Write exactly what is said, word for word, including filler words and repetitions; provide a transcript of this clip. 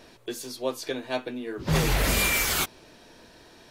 This is what's gonna happen to your pig.